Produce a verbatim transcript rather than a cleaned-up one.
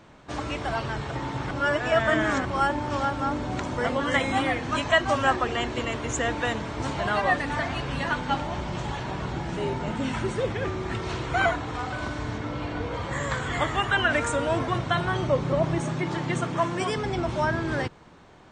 Pakita lang nato. Malaki pa na. Kuan ko ma'am. Ako na year. Gikan ko na pag nineteen ninety-seven. Tanawa. Nagsakit iyang ka mo. Ako ta na like sunugon tanan ko. Grabe sakit sa kami. Pwede man ni makuha na like